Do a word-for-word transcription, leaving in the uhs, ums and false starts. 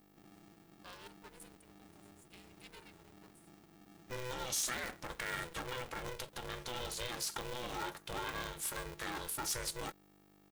No sé, porque yo me lo pregunto también todos los días, cómo actuar frente al fascismo.